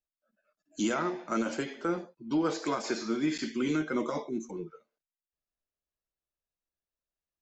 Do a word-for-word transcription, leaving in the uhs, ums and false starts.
Hi ha, en efecte, dues classes de disciplina que no cal confondre.